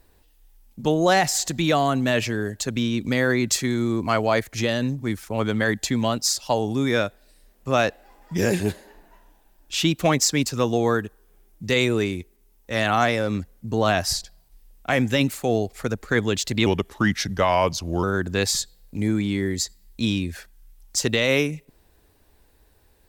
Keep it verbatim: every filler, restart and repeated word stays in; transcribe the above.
blessed beyond measure to be married to my wife, Jen. We've only been married two months. Hallelujah. But she points me to the Lord daily, and I am blessed. I am thankful for the privilege to be able to preach God's word this New Year's Eve. Today,